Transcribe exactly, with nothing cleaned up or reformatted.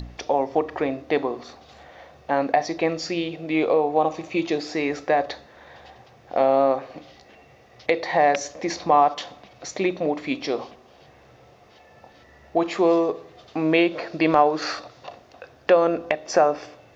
or footprint tables. And as you can see, the uh, one of the features says that uh, it has the smart sleep mode feature, which will make the mouse turn itself